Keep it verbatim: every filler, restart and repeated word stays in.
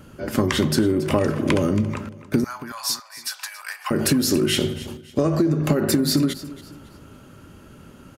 function two part one, because now we also need to do a part two solution. Well, luckily the part two solution